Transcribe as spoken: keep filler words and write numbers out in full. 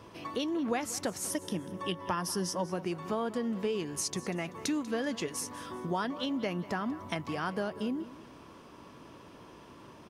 In west of Sikkim, it passes over the Verdant Vales to connect two villages, one in Dengtam and the other in